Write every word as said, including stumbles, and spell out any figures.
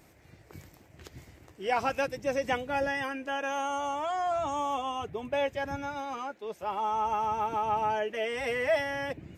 यह दत जैसे जंगल अंदर दुम्बे चरण तुसाड़े